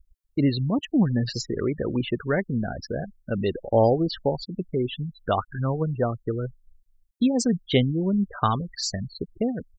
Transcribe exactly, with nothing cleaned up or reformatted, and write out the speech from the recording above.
It is much more necessary that we should recognize that, amid all his falsifications, doctrinal and jocular, he has a genuine comic sense of character.